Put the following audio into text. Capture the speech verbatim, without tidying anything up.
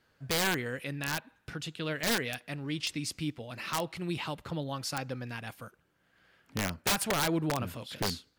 barrier in that particular area and reach these people? And how can we help come alongside them in that effort? Yeah. That's where I would want to yeah, focus.